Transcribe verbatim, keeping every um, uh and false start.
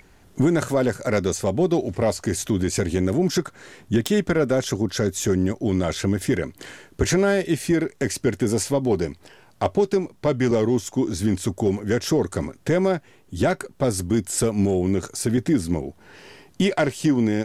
Вы на хвалях Радасвабоду у праскай студыі Сергей Навумчык, якія перадачы гучаць сёння ў нашым эфіры. Пачынае эфір «Экспертыза свабоды», а потым па-беларуску з Вінцуком-Вячоркам. Тэма «Як пазбыцца моўных саветызмаў». І архіўныя